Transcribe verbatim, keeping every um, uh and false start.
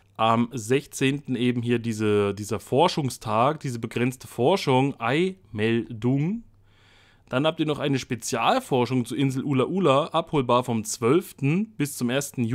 am sechzehnten eben hier diese, dieser Forschungstag, diese begrenzte Forschung, Eimeldung. Dann habt ihr noch eine Spezialforschung zur Insel Ula Ula, abholbar vom zwölften bis zum ersten